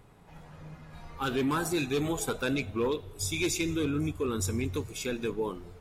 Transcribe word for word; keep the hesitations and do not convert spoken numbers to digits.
Además del demo Satanic Blood, sigue siendo el único lanzamiento oficial de Bone.